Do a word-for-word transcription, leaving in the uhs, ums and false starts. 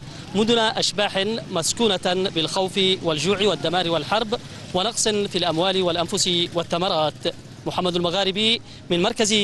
مدن أشباح مسكونة بالخوف والجوع والدمار والحرب ونقص في الأموال والأنفس والثمرات. محمد المغاربي من مركز